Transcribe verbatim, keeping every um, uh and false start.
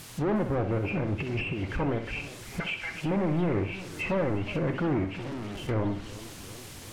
Warner Brothers and D C Comics have spent many years trying to agree to end this film.